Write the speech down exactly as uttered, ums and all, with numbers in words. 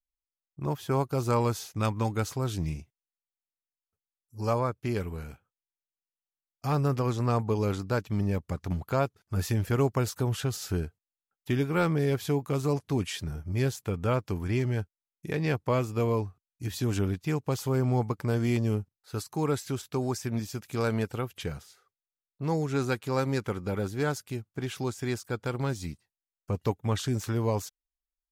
Но все оказалось намного сложней. Глава первая. Анна должна была ждать меня под МКАД на Симферопольском шоссе. В телеграмме я все указал точно: место, дату, время. Я не опаздывал и все же летел по своему обыкновению со скоростью сто восемьдесят километров в час. Но уже за километр до развязки пришлось резко тормозить. Поток машин сливался